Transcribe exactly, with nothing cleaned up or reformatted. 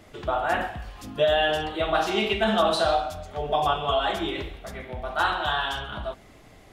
Tangan. Dan yang pastinya kita nggak usah pompa manual lagi ya, pakai pompa tangan atau